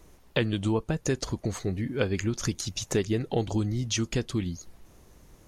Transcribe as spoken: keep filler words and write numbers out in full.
Elle ne doit pas être confondue avec l'autre équipe italienne Androni Giocattoli.